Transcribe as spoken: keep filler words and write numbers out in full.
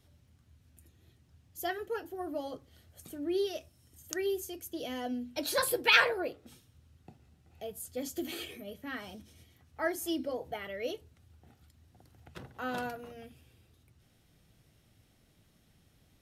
seven point four volt, three three sixty M. It's just a battery. It's just a battery, fine. R C bolt battery. Um,